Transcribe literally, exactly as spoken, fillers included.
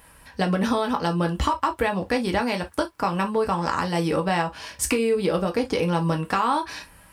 là mình hơn, hoặc là mình pop up ra một cái gì đó ngay lập tức, còn năm mươi còn lại là dựa vào skill, dựa vào cái chuyện là mình có